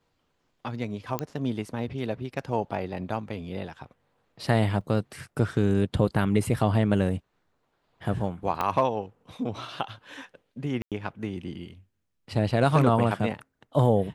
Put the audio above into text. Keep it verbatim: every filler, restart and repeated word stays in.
เอาอย่างนี้เขาก็จะมีลิสต์มาให้พี่แล้วพี่ก็โทรไปแรนดอมไปอย่างนี้เลยเหรอครับใช่ครับก็ก็คือโทรตามลิสต์ที่เขาให้มาเลยครับผมว้าวว้าวดีดีครับดีดีใช่ใช่แล้วของสนุน้องล่ะครับกไหมครับเนี่ยโอ้โห